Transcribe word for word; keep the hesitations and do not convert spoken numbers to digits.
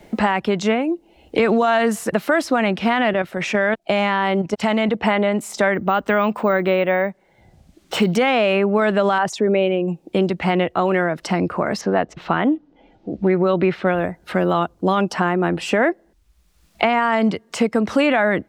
packaging. It was the first one in Canada for sure, and ten independents started bought their own corrugator. Today, we're the last remaining independent owner of TenCore, so that's fun. We will be for, for a long, long time, I'm sure. And to complete our